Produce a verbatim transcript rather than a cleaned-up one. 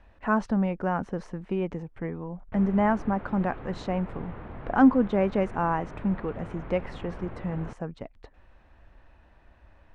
cast on me a glance of severe disapproval, and denounced my conduct as shameful, but Uncle J J's eyes twinkled as he dexterously turned the subject.